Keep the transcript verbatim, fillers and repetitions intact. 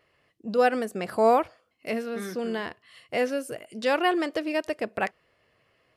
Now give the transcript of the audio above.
duermes mejor. Eso es uh-huh. una... Eso es... Yo realmente, fíjate que... Pra-